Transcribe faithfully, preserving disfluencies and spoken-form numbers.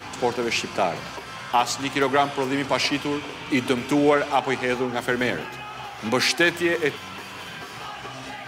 sporteve shqiptare. Asnjë kilogram prodhimi pashitur i dëmtuar apo i hedhur nga fermerët. Mbështetje e